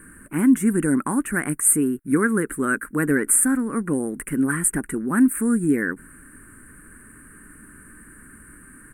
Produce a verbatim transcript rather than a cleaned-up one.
And Juvederm Ultra X C. Your lip look, whether it's subtle or bold, can last up to one full year.